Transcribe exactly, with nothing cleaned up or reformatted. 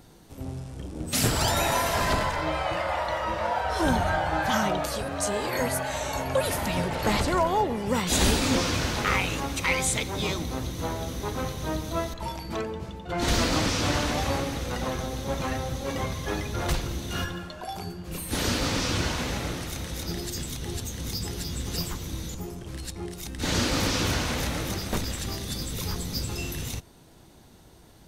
Oh, thank you, dears. We feel better already. I cursed you.